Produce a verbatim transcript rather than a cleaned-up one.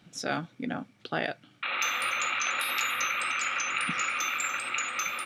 So, you know, play it.